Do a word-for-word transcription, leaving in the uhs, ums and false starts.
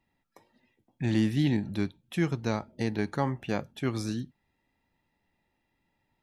Les villes de Turda et de Câmpia Turzii